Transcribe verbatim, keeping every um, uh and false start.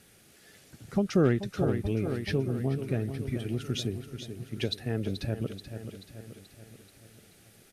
Contrary to common belief, children won't gain computer literacy if you just hand them tablets.